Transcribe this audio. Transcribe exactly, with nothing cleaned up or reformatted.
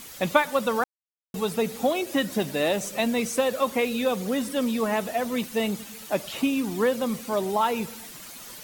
In fact, what the rabbis did was they pointed to this and they said, okay, you have wisdom, you have everything, a key rhythm for life.